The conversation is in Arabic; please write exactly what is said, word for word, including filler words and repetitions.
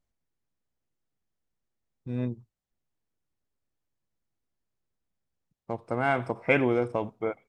مم. طب تمام، طب حلو ده. طب